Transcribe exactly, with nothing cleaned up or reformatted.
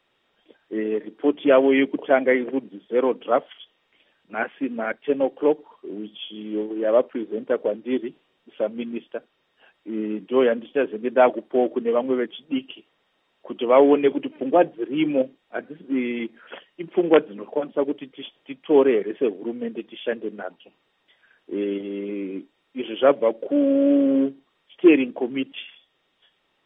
uh, report yavo yekutanga irudzi zero draft nhasi na ten o'clock which yavapresenta kwandiri saminister ndo uh, yandichazenge ndakupawo kune vamwe vechidiki kuti vaone kuti pfungwa dzirimo hadzisi ipfungwa dzinokwanisa kuti titore here sehurumende tishande nadzo. E, izvi zvabva ku steering committee